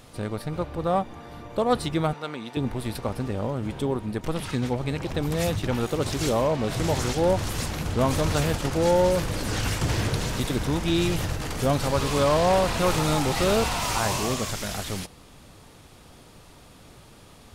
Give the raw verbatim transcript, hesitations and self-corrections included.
자, 이거 생각보다 떨어지기만 한다면 이 등은 볼 수 있을 것 같은데요. 위쪽으로 이제 포탑스키 있는 거 확인했기 때문에 지뢰 먼저 떨어지고요. 먼저 실버 그리고 교황 점사 해주고 뒤쪽에 두기 교황 잡아주고요. 태워주는 모습. 아이고, 이거 잠깐 아쉬운